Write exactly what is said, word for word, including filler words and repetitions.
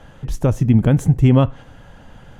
dass sie dem ganzen Thema